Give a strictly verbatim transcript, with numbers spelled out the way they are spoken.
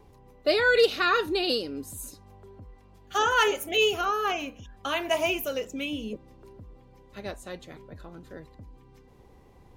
They already have names. Hi, it's me. Hi. I'm the Hazel. It's me. I got sidetracked by Colin Firth.